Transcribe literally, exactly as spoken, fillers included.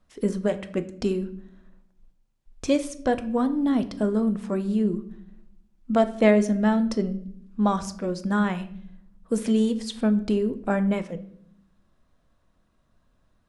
is wet with dew. 'Tis but one night alone for you, but there's a mountain, moss grows nigh, whose leaves from dew are never